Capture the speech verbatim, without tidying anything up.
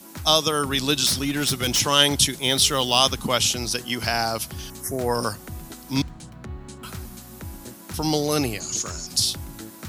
other religious leaders have been trying to answer a lot of the questions that you have for, for millennia, friends.